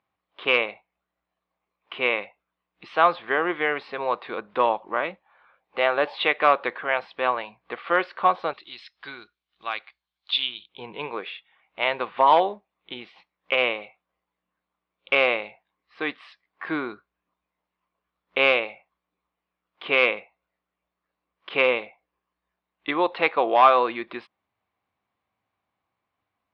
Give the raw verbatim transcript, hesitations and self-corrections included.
ke, ke. It sounds very very similar to a dog, right? Then let's check out the Korean spelling. The first consonant is gu, like G in English, and the vowel is e, e. So it's ku, e, ke, ke. It will take a while you dis